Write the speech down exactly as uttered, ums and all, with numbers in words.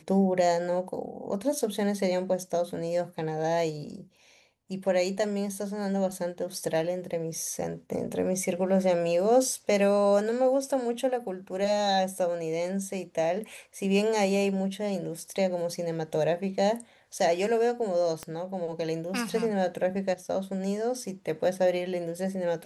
cultura, ¿no? Co- Otras opciones serían pues Estados Unidos, Canadá y, y por ahí también está sonando bastante Australia entre mis, entre, entre mis círculos de amigos, pero no me gusta mucho la cultura estadounidense y tal. Si bien ahí hay mucha industria como cinematográfica, o sea, yo lo veo como dos, ¿no? Como que la industria Ujú. cinematográfica de Estados Unidos y te puedes abrir la industria cinematográfica